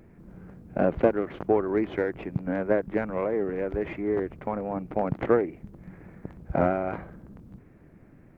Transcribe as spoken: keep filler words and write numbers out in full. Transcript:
uh, Federal Board of Research in uh, that general area. This year it's twenty-one point three. Uh,